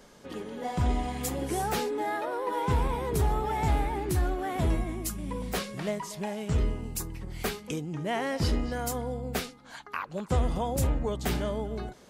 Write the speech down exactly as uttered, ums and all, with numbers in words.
Going nowhere, nowhere, nowhere. Let's make it national. I want the whole world to know.